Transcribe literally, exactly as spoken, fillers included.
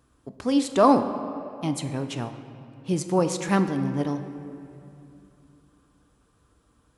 Well, please don't, answered Ojo, his voice trembling a little.